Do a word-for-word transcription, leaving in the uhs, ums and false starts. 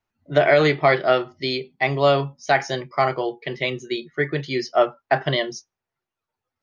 The early part of the Anglo-Saxon Chronicle contains the frequent use of eponyms.